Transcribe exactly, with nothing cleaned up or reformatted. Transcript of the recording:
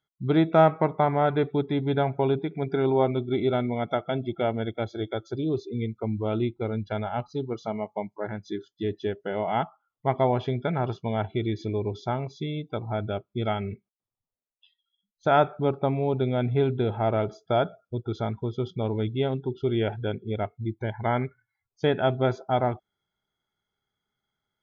Berita pertama, Deputi Bidang Politik Menteri Luar Negeri Iran mengatakan jika Amerika Serikat serius ingin kembali ke rencana aksi bersama komprehensif J C P O A, maka Washington harus mengakhiri seluruh sanksi terhadap Iran. Saat bertemu dengan Hilde Haraldstad, utusan khusus Norwegia untuk Suriah dan Irak di Tehran, Said Abbas Araqchi